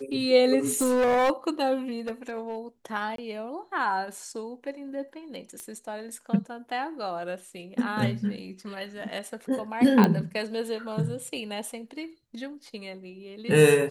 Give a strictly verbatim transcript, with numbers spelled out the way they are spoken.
E eles loucos da vida pra eu voltar e eu lá, super independente. Essa história eles contam até agora, assim. Ai, gente, mas essa ficou marcada, porque as minhas irmãs, assim, né, sempre juntinha ali. Eles